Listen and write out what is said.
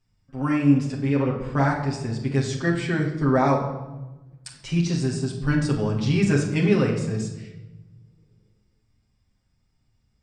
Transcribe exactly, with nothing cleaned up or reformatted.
brains to be able to practice this, because Scripture throughout teaches us this principle, and Jesus emulates this.